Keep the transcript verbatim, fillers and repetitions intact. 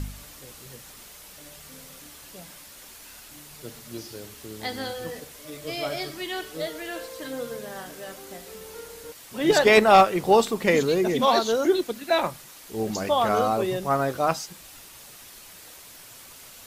Ja. Altså, et, et minut, et minut stillhed vil være passende. Vi skal ind og i gruslokalet, ikke? Jeg står skyld for det der. Oh my god, du brænder i græs.